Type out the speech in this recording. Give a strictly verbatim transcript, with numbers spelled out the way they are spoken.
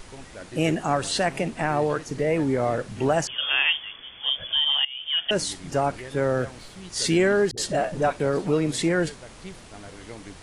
In our second hour today, we are blessed. Doctor Sears, uh, Doctor William Sears,